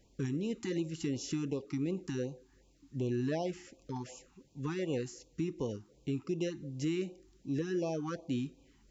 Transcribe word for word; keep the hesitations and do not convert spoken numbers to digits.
A new television show documented the life of various people, including J. Lelawati